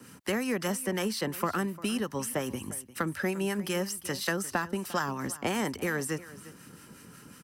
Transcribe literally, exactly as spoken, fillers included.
They're your destination for unbeatable savings, from premium gifts to show-stopping flowers and irresistible.